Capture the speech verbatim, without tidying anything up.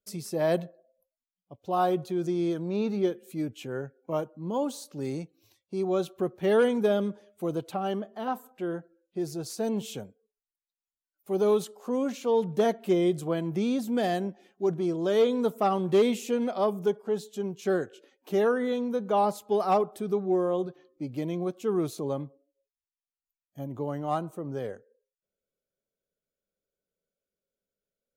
he said, applied to the immediate future, but mostly he was preparing them for the time after his ascension, for those crucial decades when these men would be laying the foundation of the Christian church, carrying the gospel out to the world, beginning with Jerusalem and going on from there.